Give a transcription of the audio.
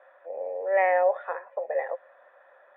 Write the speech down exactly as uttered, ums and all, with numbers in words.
แล้วค่ะส่งไปแล้ว